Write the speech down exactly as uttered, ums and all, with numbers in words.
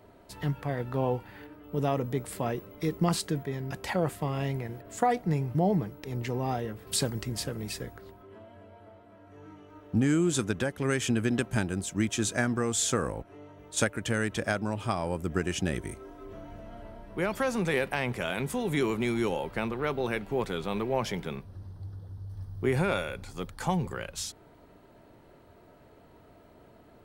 empire go without a big fight. It must have been a terrifying and frightening moment in July of seventeen seventy-six. News of the Declaration of Independence reaches Ambrose Searle, Secretary to Admiral Howe of the British Navy. We are presently at anchor in full view of New York and the rebel headquarters under Washington. We heard that Congress